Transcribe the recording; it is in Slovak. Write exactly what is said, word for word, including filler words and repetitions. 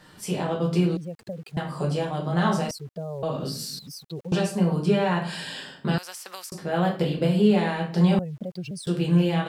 alebo tí ľudia, ktorí k nám chodia, lebo naozaj sú to, sú to úžasní ľudia a majú za sebou skvelé príbehy a to nehovorím preto, že sú vinní, ale